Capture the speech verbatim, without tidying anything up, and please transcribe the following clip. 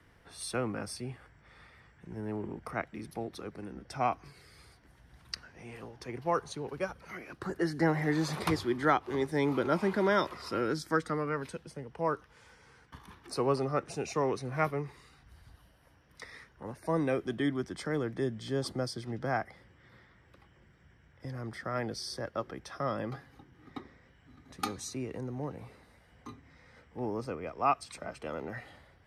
so messy. And then we will crack these bolts open in the top. And we'll take it apart and see what we got. All right, I'll put this down here just in case we drop anything, but nothing come out. So this is the first time I've ever took this thing apart. So I wasn't one hundred percent sure what's gonna happen. On a fun note, the dude with the trailer did just message me back. And I'm trying to set up a time to go see it in the morning. Oh, looks like we got lots of trash down in there.